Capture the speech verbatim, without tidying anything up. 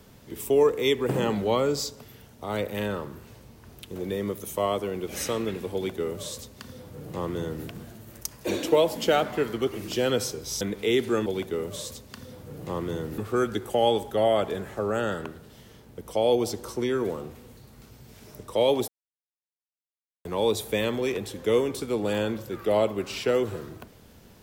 Before Abraham was, I am. In the name of the Father, and of the Son, and of the Holy Ghost. Amen. In the twelfth chapter of the book of Genesis, and Abram, Holy Ghost. Amen. Heard the call of God in Haran. The call was a clear one. The call was and all his family, and to go into the land that God would show him.